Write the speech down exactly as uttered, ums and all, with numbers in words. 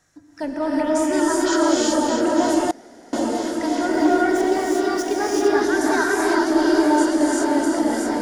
control plus में हमारा show है, कंट्रोल प्लस क्या है उसके बाद यहाँ से